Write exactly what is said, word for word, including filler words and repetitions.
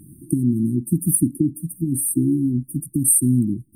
terminar, o que que ficou, o que que vai ser, o que que está sendo.